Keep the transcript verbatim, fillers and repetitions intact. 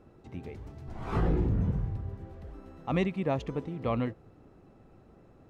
दी गई। अमेरिकी राष्ट्रपति डोनाल्ड